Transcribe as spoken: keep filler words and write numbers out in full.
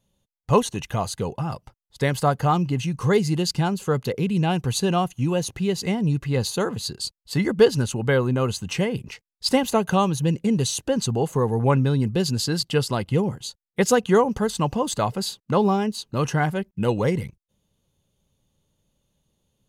Postage costs go up. Stamps dot com gives you crazy discounts for up to eighty-nine percent off U S P S and U P S services, so your business will barely notice the change. Stamps dot com has been indispensable for over one million businesses just like yours. It's like your own personal post office. No lines, no traffic, no waiting.